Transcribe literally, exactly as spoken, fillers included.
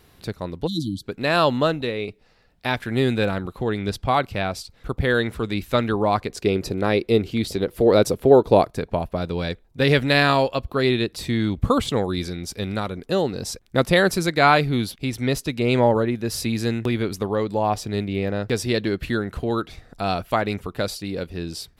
took on the Blazers. But now Monday afternoon that I'm recording this podcast, preparing for the Thunder Rockets game tonight in Houston at four. That's a four o'clock tip-off, by the way. They have now upgraded it to personal reasons and not an illness. Now, Terrence is a guy who's he's missed a game already this season. I believe it was the road loss in Indiana because he had to appear in court uh, fighting for custody of his